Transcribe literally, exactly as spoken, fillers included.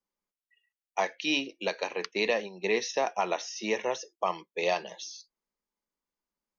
Aquí la carretera ingresa a las sierras pampeanas.